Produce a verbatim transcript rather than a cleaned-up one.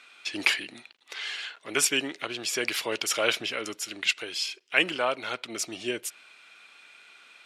hinkriegen. Und deswegen habe ich mich sehr gefreut, dass Ralf mich also zu dem Gespräch eingeladen hat und es mir hier jetzt